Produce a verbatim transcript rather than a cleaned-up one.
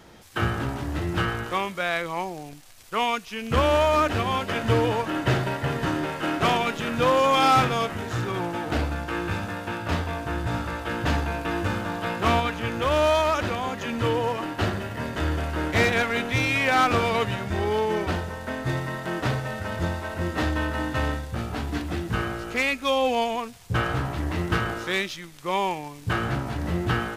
come back home. Don't you know, don't you know, don't you know I love you so. Don't you know, don't you know, every day I love you more. Can't go on since you've gone.